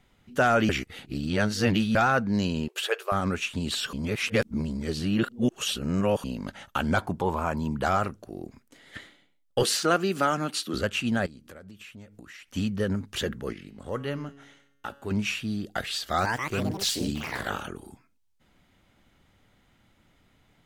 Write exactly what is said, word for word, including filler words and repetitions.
Itálie jazen jádný předvánoční schůněště nezílku s mnohým a nakupováním dárků. Oslavy Vánoc tu začínají tradičně už týden před Božím hodem a končí až svátkem tří králů.